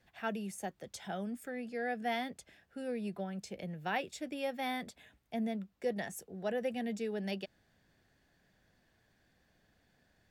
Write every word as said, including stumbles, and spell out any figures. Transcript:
How do you set the tone for your event? Who are you going to invite to the event? And then, goodness, what are they going to do when they get